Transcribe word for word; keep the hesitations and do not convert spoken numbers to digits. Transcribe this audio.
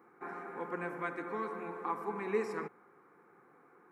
Ο πνευματικός μου, αφού μιλήσαμε,